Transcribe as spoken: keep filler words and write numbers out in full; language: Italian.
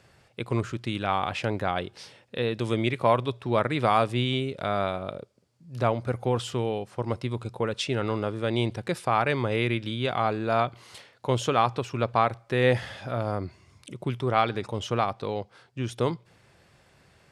e conosciuti là a Shanghai, eh, dove mi ricordo tu arrivavi uh, da un percorso formativo che con la Cina non aveva niente a che fare, ma eri lì al consolato sulla parte uh, culturale del consolato, giusto?